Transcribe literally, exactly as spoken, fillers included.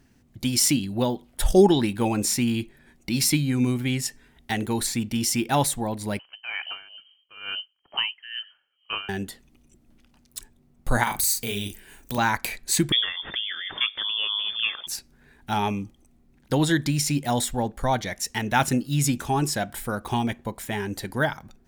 D C will totally go and see D C U movies and go see D C Elseworlds like and perhaps a black super um those are D C Elseworld projects, and that's an easy concept for a comic book fan to grab.